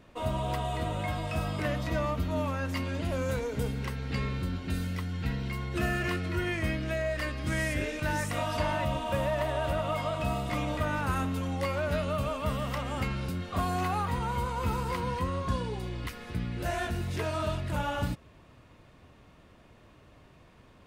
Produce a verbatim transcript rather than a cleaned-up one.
Let your voice be heard. Let it ring, let it ring like a giant bell throughout the world. Oh, let your come.